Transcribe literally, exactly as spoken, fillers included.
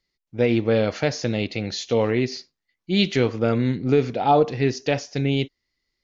They were fascinating stories. Each of them lived out his destiny.